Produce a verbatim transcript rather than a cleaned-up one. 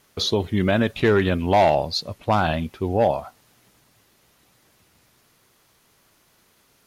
universal humanitarian laws applying to war.